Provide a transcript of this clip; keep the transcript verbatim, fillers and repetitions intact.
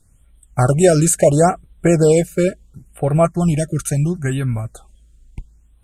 Argi aldizkaria P D F formatuan irakurtzen dut gehien bat.